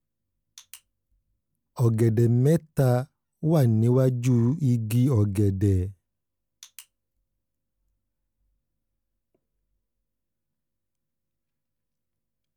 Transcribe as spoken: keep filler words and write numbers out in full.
Ọ̀gẹ̀dẹ̀ mẹ́ta wà níwájú igi ọ̀gẹ̀dẹ̀.